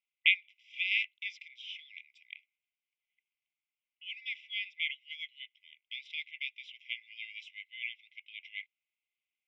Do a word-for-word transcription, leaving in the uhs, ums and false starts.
and that is concerning to me. One of my friends made a really great point. I was talking about this with him earlier this week. We went out for a couple of drinks.